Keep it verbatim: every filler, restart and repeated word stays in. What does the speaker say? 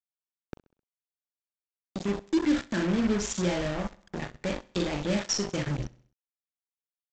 Le Tiburtin négocie alors la paix et la guerre se termine.